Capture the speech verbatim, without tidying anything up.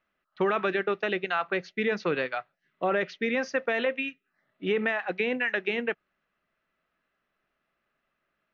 थोड़ा बजट होता है लेकिन आपका एक्सपीरियंस हो जाएगा। और एक्सपीरियंस से पहले भी ये मैं अगेन एंड अगेन